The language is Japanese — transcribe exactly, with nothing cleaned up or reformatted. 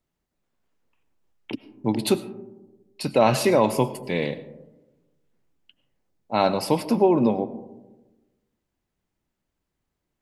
僕ちょ、ちょっと足が遅くて、あの、ソフトボールの、